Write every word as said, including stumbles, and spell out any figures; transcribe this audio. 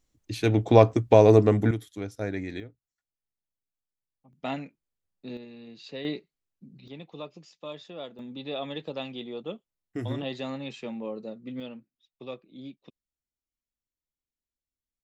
İşte bu kulaklık bağlanabilen Bluetooth vesaire geliyor. Ben, eee, şey, yeni kulaklık siparişi verdim. Biri Amerika'dan geliyordu. Hı Onun hı. heyecanını yaşıyorum bu arada. Bilmiyorum. Kulak iyi